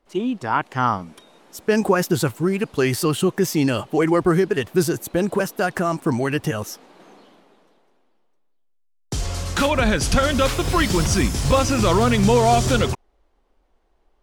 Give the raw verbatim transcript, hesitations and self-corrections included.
T dot com. SpinQuest is a free-to-play social casino. Void where prohibited. Visit spin quest dot com for more details. Coda has turned up the frequency. Buses are running more often.